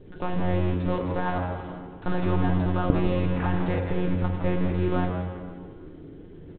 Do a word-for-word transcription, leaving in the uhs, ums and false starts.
I'm ready to talk about some of your mental well-being and it being something that you were